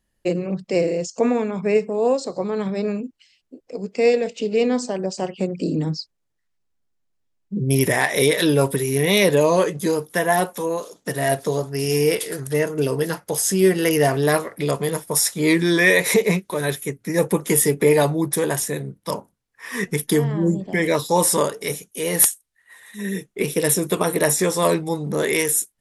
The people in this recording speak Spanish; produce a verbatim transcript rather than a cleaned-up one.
en ustedes. ¿Cómo nos ves vos o cómo nos ven ustedes los chilenos a los argentinos? Mira, eh, lo primero, yo trato, trato de ver lo menos posible y de hablar lo menos posible con argentinos porque se pega mucho el acento. Es que es Ah, muy mira. pegajoso, es, es, es el acento más gracioso del mundo. Es